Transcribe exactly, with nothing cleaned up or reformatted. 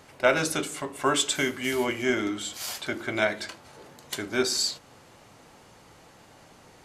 That is the first tube you will use to connect to this